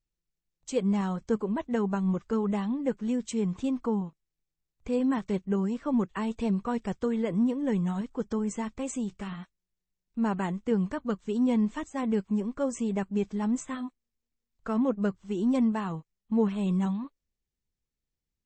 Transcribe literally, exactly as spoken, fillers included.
Chuyện nào tôi cũng bắt đầu bằng một câu đáng được lưu truyền thiên cổ. Thế mà tuyệt đối không một ai thèm coi cả tôi lẫn những lời nói của tôi ra cái gì cả. Mà bạn tưởng các bậc vĩ nhân phát ra được những câu gì đặc biệt lắm sao? Có một bậc vĩ nhân bảo, mùa hè nóng.